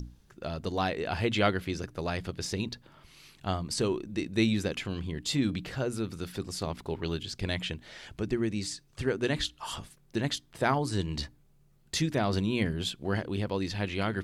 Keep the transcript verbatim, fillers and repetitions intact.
uh, the li- a hagiography is like the life of a saint. Um, so they, they use that term here too because of the philosophical religious connection. But there were these throughout the next oh, the next thousand, two thousand years, where we have all these hagiographies.